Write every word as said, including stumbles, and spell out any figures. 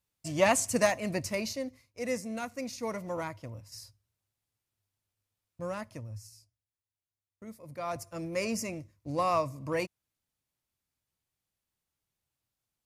yes to that invitation, it is nothing short of miraculous. Miraculous. Proof of God's amazing love breaking